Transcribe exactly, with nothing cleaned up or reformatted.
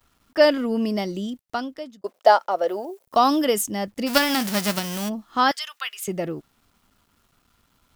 Locker ರೂಮಿನಲ್ಲಿ ಪಂಕಜ್ ಗುಪ್ತಾ ಅವರು ಕಾಂಗ್ರೆಸ್‌ನ ತ್ರಿವರ್ಣ ಧ್ವಜವನ್ನು ಹಾಜರುಪಡಿಸಿದರು.